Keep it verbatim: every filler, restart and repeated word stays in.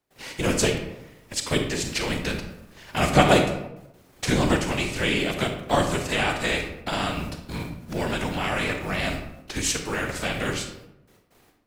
You know, it's like, it's quite disjointed. And I've got like two hundred twenty-three, I've got Arthur Theate and Warmid O'Mara at Rennes, two super rare defenders.